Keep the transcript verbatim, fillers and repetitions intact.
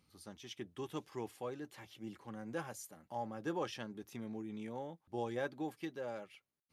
سانچز که دو تا پروفایل تکمیل کننده هستن آمده باشند به تیم مورینیو، باید گفت که در